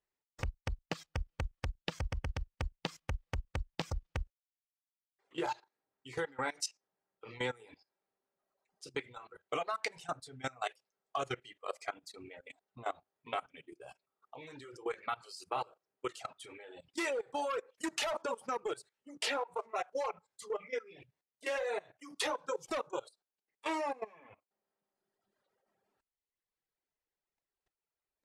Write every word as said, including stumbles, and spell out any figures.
Yeah, you heard me right. A million. It's a big number. But I'm not gonna count to a million like other people have counted to a million. No, I'm not gonna do that. I'm gonna do it the way Marcos Zavala would count to a million. Yeah, boy! You count those numbers! You count from like one to a million! Yeah! You count those numbers! Mm.